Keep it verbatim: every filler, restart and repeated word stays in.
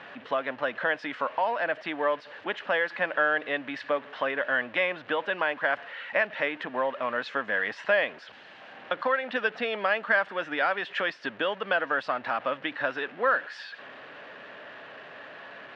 Plug-and-play currency for all N F T worlds, which players can earn in bespoke play-to-earn games built in Minecraft and pay to world owners for various things. According to the team, Minecraft was the obvious choice to build the metaverse on top of because it works.